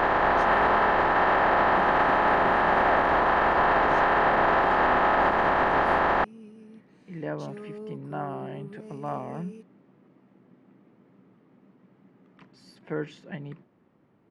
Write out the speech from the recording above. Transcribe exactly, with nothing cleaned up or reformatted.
eleven fifty-nine to alarm. First I need